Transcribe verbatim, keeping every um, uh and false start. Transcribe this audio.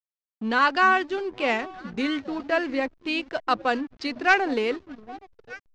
नागार्जुन केँ दिल टूटल व्यक्तिक अपन चित्रण लेल